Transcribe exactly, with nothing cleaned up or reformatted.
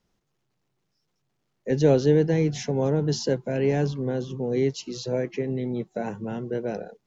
اجازه بدهید شما را به سپری از مجموعه چیزهایی که نمی‌فهمم ببرم.